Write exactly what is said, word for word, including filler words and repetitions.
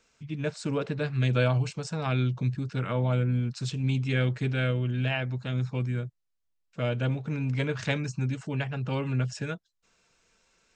يجي نفسه الوقت ده ما يضيعهوش مثلا على الكمبيوتر او على السوشيال ميديا وكده واللعب والكلام الفاضي ده. فده ممكن جانب خامس نضيفه، ان احنا نطور من نفسنا.